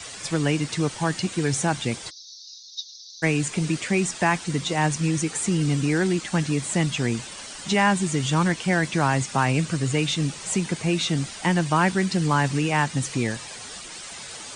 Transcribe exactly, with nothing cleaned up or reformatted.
It's related to a particular subject. The phrase can be traced back to the jazz music scene in the early twentieth century. Jazz is a genre characterized by improvisation, syncopation, and a vibrant and lively atmosphere.